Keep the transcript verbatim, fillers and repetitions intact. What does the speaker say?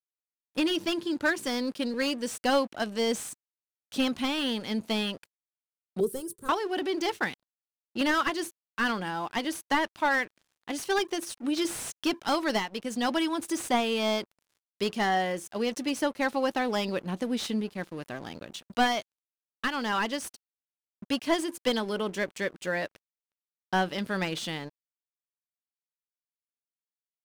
Any thinking person can read the scope of this campaign and think, well, things probably would have been different. You know, I just, I don't know. I just, that part, I just feel like that's, we just skip over that because nobody wants to say it because we have to be so careful with our language. Not that we shouldn't be careful with our language, but I don't know. I just, because it's been a little drip, drip, drip of information,